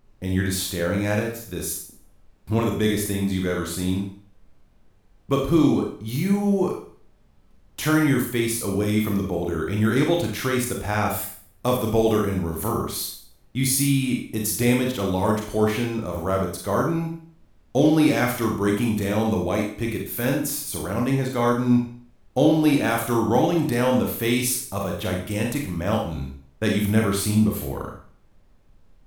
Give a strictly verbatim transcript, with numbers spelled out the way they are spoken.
and you're just staring at it, this one of the biggest things you've ever seen. But Pooh, you turn your face away from the boulder and you're able to trace the path of the boulder in reverse. You see it's damaged a large portion of Rabbit's garden. Only after breaking down the white picket fence surrounding his garden, only after rolling down the face of a gigantic mountain that you've never seen before.